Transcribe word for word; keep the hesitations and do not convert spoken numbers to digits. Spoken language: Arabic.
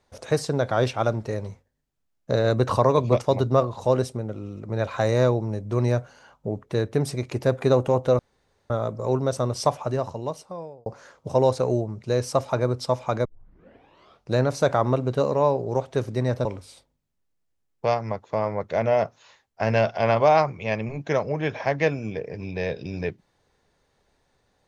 تحس انك عايش عالم تاني. آه، بتخرجك، بتفضي فاهمك. دماغك خالص من ال... من الحياة ومن الدنيا. وبتمسك الكتاب كده وتقعد تقرا. أنا بقول مثلا الصفحة دي هخلصها و- وخلاص اقوم تلاقي الصفحة جابت صفحة جابت. تلاقي نفسك عمال بتقرا ورحت في دنيا تانية خالص. فاهمك فاهمك انا انا انا بقى يعني ممكن اقول الحاجه اللي, اللي